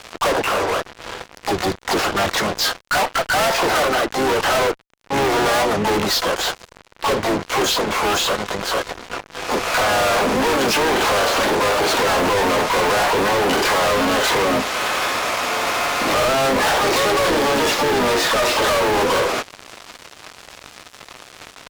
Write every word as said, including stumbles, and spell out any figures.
public highway to do different accidents. I actually have an idea of how to move along in baby steps. I'll do first thing first, second thing second. Uh, moving through the class thing, well, it's going to roll up a rapid road to try the next one. Um, I think everybody will just really discuss how we'll go.